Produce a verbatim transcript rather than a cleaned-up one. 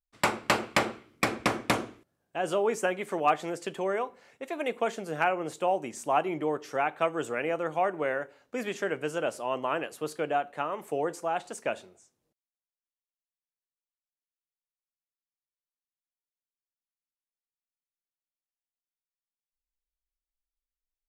As always, thank you for watching this tutorial. If you have any questions on how to install the sliding door track covers or any other hardware, please be sure to visit us online at swisco.com forward slash discussions.